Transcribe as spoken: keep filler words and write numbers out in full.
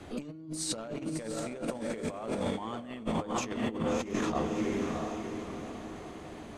इन सारी कैफियतों के बाद माँ ने बच्चे को देखा।